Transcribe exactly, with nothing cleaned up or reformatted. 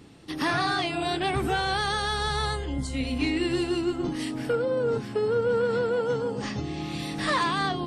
I wanna run to you. Ooh, ooh.